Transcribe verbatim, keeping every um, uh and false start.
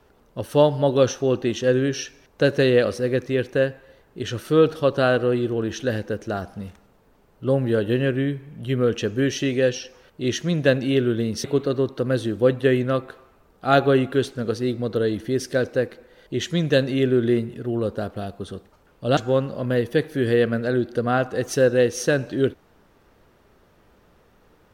A fa magas volt és erős, teteje az eget érte, és a föld határairól is lehetett látni. Lombja gyönyörű, gyümölcse bőséges, és minden élőlény székot adott a mező vadjainak, ágai közt meg az égmadarai fészkeltek, és minden élőlény róla táplálkozott. A lásban, amely fekvőhelyemen előttem állt, egyszerre egy szent őr